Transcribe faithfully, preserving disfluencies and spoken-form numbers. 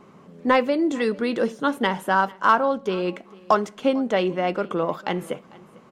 Na i fynd rhywbryd wythnos nesaf ar ôl deg ond cyn deuddeg o'r gloch yn sip.